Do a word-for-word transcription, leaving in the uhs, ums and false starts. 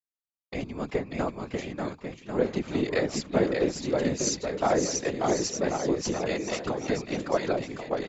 Anyone can help relatively as by as it is eyes and eyes backwards and accounting in quite life.